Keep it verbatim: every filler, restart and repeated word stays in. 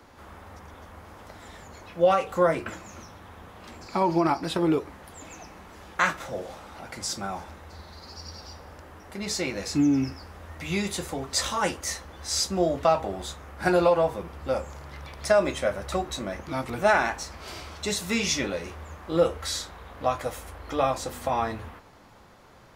White grape. Hold one up, let's have a look. Apple, I can smell. Can you see this? Mm. Beautiful, tight, small bubbles, and a lot of them. Look. Tell me, Trevor, talk to me. Lovely. That, just visually, looks like a glass of fine